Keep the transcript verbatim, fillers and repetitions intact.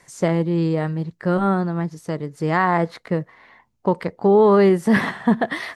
série americana, mais de série asiática, qualquer coisa.